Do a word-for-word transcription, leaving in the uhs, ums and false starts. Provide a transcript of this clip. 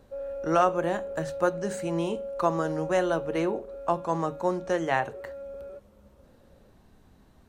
L'obra es pot definir com a novel·la breu o com a conte llarg.